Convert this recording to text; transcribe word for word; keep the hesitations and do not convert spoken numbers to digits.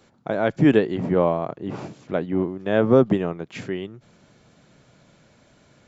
I I feel that if you are if like you never been on a train